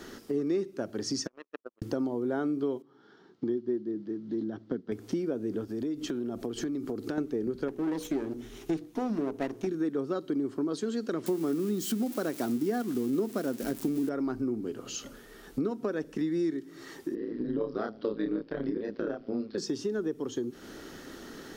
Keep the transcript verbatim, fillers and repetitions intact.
en esta precisamente estamos hablando de, de, de, de, de las perspectivas, de los derechos de una porción importante de nuestra población, es cómo a partir de los datos y la información se transforma en un insumo para cambiarlo, no para acumular más números. No para escribir eh, los datos de nuestra libreta de apuntes, se llena de porcentajes.